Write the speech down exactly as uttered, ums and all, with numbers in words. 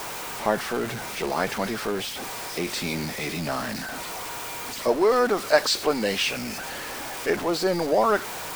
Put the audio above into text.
Hartford, July twenty-first, eighteen eighty-nine. A word of explanation. It was in Warwick